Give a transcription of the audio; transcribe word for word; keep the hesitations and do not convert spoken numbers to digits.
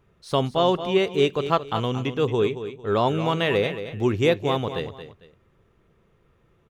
চম্পাৱতীয়ে এই কথাত আনন্দিত হৈ ৰং মনেৰে বুঢ়ীয়ে কোৱামতে